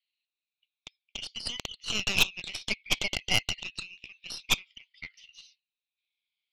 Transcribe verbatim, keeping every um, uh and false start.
Das besondere Ziel der Journalistik besteht in der Integration von Wissenschaft und Praxis.